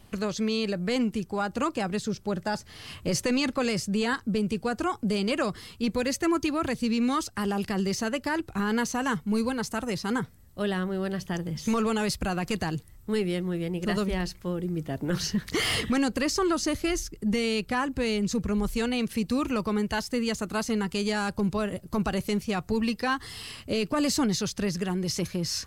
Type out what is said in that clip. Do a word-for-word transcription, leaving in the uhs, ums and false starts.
dos mil veinticuatro, que abre sus puertas este miércoles, día veinticuatro de enero. Y por este motivo recibimos a la alcaldesa de Calp, a Ana Sala. Muy buenas tardes, Ana. Hola, muy buenas tardes. Molt bona vesprada, ¿qué tal? Muy bien, muy bien, y gracias por invitarnos. Bueno, tres son los ejes de Calp en su promoción en Fitur, lo comentaste días atrás en aquella comparecencia pública. Eh, ¿Cuáles son esos tres grandes ejes?